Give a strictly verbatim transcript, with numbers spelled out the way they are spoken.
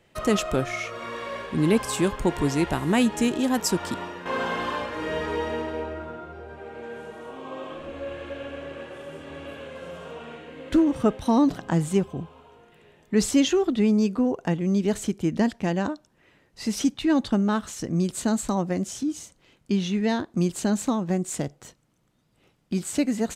Protège-poche, une lecture proposée par Maïté Iratsoki. Tout reprendre à zéro. Le séjour de Inigo à l'université d'Alcalá se situe entre mars mille cinq cent vingt-six et juin mille cinq cent vingt-sept. Il s'exerce